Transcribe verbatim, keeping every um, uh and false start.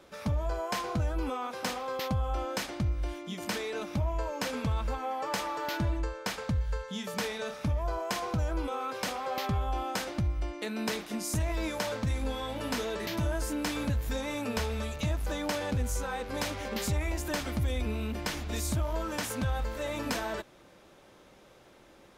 hole in my heart. You've made a hole in my heart. You've made a hole in my heart. And they can say what they want, but it doesn't mean a thing. Only if they went inside me and changed everything. This hole is nothing. Not